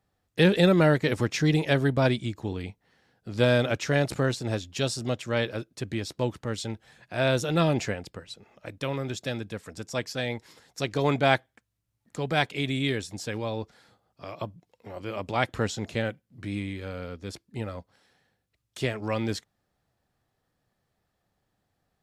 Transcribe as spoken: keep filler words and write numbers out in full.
In, in America, if we're treating everybody equally, then a trans person has just as much right to be a spokesperson as a non-trans person. I don't understand the difference. It's like saying, it's like going back, go back eighty years and say, well, uh, a, you know, a black person can't be uh, this, you know, can't run this